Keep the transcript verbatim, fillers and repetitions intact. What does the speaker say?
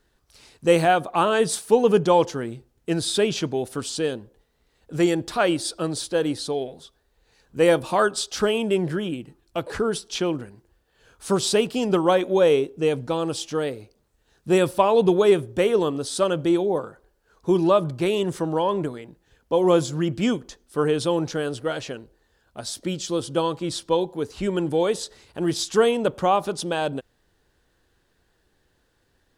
They have eyes full of adultery, insatiable for sin. They entice unsteady souls. They have hearts trained in greed, accursed children. Forsaking the right way, they have gone astray. They have followed the way of Balaam, the son of Beor, who loved gain from wrongdoing, but was rebuked for his own transgression. A speechless donkey spoke with human voice and restrained the prophet's madness.